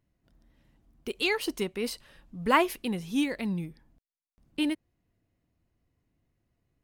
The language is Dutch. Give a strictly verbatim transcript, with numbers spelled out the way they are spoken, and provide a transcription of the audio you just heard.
De eerste tip is, blijf in het hier en nu. In het